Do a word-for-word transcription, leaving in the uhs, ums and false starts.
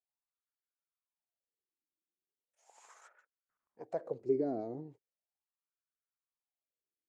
Esta es complicada, ¿no?